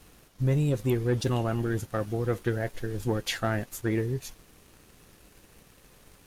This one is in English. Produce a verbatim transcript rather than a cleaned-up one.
Many of the original members of our board of directors were Triumph readers.